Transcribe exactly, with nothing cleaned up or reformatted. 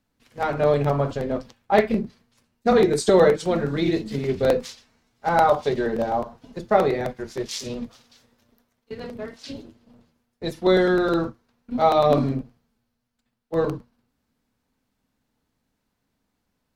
not knowing how much I know. I can tell you the story. I just wanted to read it to you, but I'll figure it out. It's probably after fifteen. Is it thirteen? It's where, um, where